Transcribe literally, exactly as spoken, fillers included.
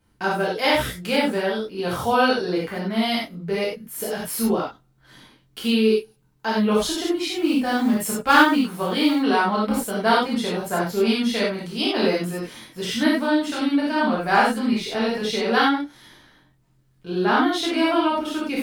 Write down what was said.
אבל איך גבר יכול לקנא בצעצוע? כי אני לא חושבת שמישהי מאיתנו מצפה מגברים לעמוד בסטנדרטים של הצעצועים שהם מגיעים אליהם. זה, זה שני דברים שונים לגמרי, ואז גם נשאלת השאלה, למה שגבר לא פשוט יפ...